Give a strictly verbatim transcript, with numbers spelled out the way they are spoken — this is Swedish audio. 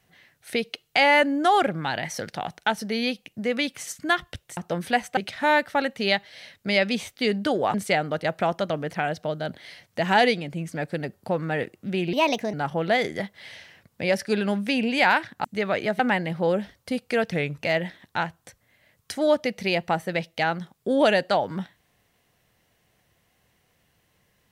fick enorma resultat. Alltså det gick, det gick snabbt. Att de flesta fick hög kvalitet. Men jag visste ju då, ändå att jag pratat om i Träningspodden, det här är ingenting som jag kunde, kommer vilja eller kunna hålla i. Men jag skulle nog vilja att det var, jag, människor tycker och tänker att två till tre pass i veckan, året om.